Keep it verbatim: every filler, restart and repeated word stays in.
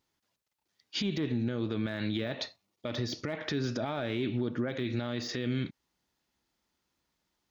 He didn't know the man yet, but his practiced eye would recognize him.